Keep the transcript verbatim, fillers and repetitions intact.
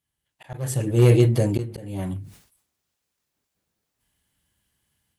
حاجة سلبية جدا جدا يعني.